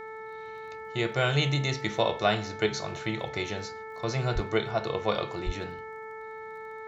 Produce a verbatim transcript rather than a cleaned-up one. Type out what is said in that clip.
He apparently did this before applying his brakes on three occasions causing her to brake hard to avoid a collision